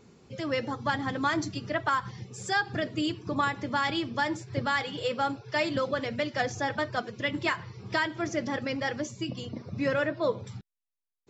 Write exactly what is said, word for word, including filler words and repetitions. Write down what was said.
हुए भगवान हनुमान जी की कृपा। सप्रदीप कुमार तिवारी, वंश तिवारी एवं कई लोगों ने मिलकर शरबत का वितरण किया। कानपुर से धर्मेंद्र विस्सी की ब्यूरो रिपोर्ट।